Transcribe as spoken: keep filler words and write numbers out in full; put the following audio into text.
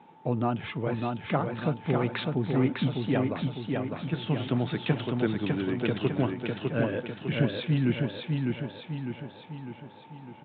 On a choisi quatre pour exposer ici avant. Quels sont justement ces quatre thèmes que vous avez, quatre points, quatre points. Je suis le, je suis le, je suis le, je suis le, je suis le.